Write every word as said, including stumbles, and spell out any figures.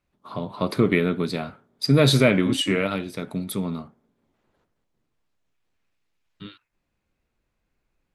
好好特别的国家。现在是在留学还是在工作呢？